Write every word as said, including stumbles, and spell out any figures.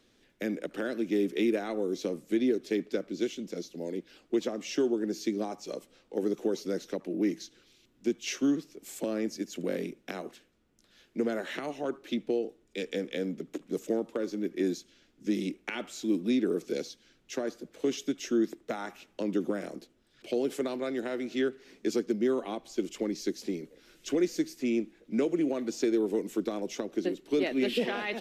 and apparently gave eight hours of videotaped deposition testimony, which I'm sure we're going to see lots of over the course of the next couple of weeks. The truth finds its way out. No matter how hard people, and, and the, the former president is the absolute leader of this, tries to push the truth back underground. Polling phenomenon you're having here is like the mirror opposite of twenty sixteen. twenty sixteen, nobody wanted to say they were voting for Donald Trump because it was politically... Yeah, the shy